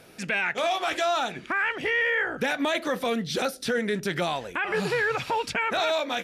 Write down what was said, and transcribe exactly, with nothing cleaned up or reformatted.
He's back. Oh my God! I'm here! That microphone just turned into Golly. I've been here the whole time. Oh my